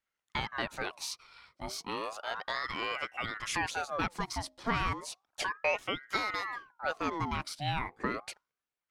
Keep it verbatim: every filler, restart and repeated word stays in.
Hey Netflix, this is an audio that discusses Netflix's plans to offer gaming within the next year, quote.